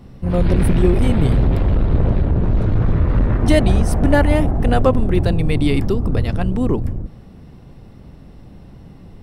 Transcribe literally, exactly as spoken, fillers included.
menonton video ini. Jadi sebenarnya kenapa pemberitaan di media itu kebanyakan buruk?